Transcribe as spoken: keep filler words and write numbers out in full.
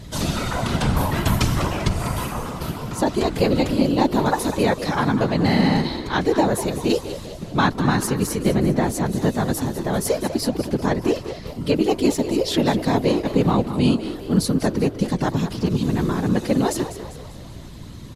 සතියක් ගෙවිලා ගිහිල්ලා තවත් සතියක් ආරම්භ වෙන අද දවසේදී මාර්තු මාසයේ විසි දෙවැනි වෙනිදා සඳුදා දවස් හත දවසේ අපි සුපුරුදු පරිදි ගෙවිලා ගිය සතියේ ශ්‍රී ලංකාවේ අපේ මව්භූමි උණුසුම් තත්ත්වෙත් කතා බහ කිරීම හිමනම් ආරම්භ කරනවා.